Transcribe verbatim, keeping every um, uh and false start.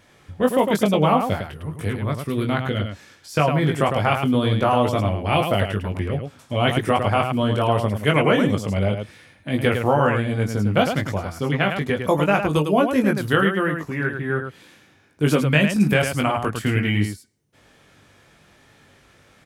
We're focused on the wow factor. Okay, well, that's really not going to sell me to drop a half a million dollars on a wow factor mobile. Well, I could drop a half a million dollars on a, get on a waiting list, I might add, and get a Ferrari in its investment class. So we have to get over that. But the one thing that's very, very clear here, there's immense investment opportunities